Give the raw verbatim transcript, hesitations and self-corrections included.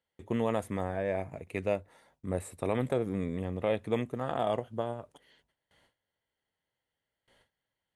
يكون ونس معايا كده. بس طالما انت يعني رأيك كده، ممكن اروح بقى.